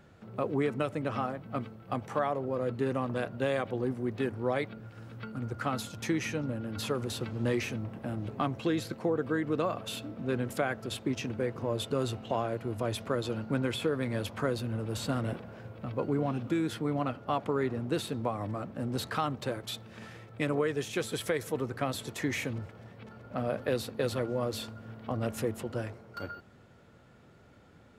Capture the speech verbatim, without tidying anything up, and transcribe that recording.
Uh, we have nothing to hide. I'm, I'm proud of what I did on that day. I believe we did right under the Constitution and in service of the nation. And I'm pleased the court agreed with us that, in fact, the speech and debate clause does apply to a vice president when they're serving as president of the Senate. Uh, but we want to do so. We want to operate in this environment, in this context, in a way that's just as faithful to the Constitution uh, as, as I was on that fateful day. Right.